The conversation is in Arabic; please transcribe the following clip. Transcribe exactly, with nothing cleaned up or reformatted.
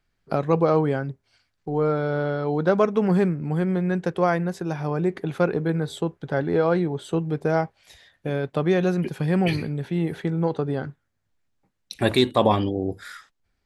قربوا قوي يعني. و... وده برضو مهم مهم ان انت توعي الناس اللي حواليك الفرق بين الصوت بتاع الاي اي والصوت بتاع آه، الطبيعي. لازم تفهمهم ان في في النقطة دي يعني. اكيد طبعا.